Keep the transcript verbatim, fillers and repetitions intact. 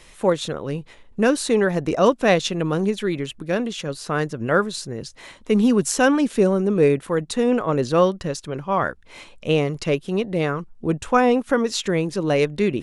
Fortunately, no sooner had the old-fashioned among his readers begun to show signs of nervousness than he would suddenly feel in the mood for a tune on his Old Testament harp, and, taking it down, would twang from its strings a lay of duty.